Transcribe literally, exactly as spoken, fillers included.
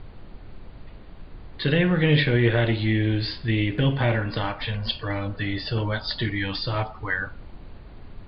Today we're going to show you how to use the Fill Patterns options from the Silhouette Studio software.